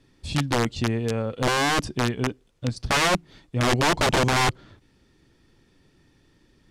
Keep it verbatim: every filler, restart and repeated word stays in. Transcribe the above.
field qui est euh, await et a string. Et en gros, quand on veut